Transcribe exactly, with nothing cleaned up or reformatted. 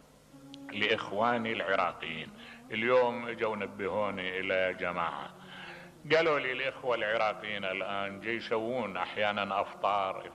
لإخواني العراقيين. اليوم اجوا نبهوني إلى جماعة، قالوا لي الإخوة العراقيين الآن جاي يسوون أحيانا أفطار